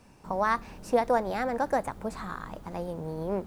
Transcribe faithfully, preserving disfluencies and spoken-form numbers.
เพราะว่าเชื้อตัวนี้มันก็เกิดจากผู้ชายอะไรอย่างนี้